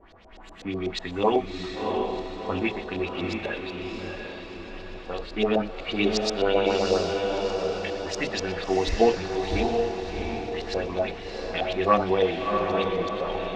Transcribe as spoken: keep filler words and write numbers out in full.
few weeks ago, politically he's dead. So even his uh, citizen who was voting for him, they said like, yeah, he ran away.